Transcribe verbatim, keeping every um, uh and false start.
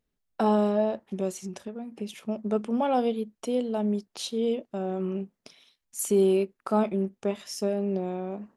Heu, bah, c'est une très bonne question. Bah, pour moi, la vérité, l'amitié, hem, c'est quand une personne, heu